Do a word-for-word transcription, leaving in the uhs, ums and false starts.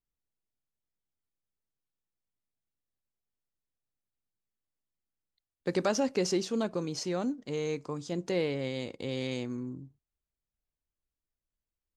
Lo que pasa es que se hizo una comisión eh, con gente, eh,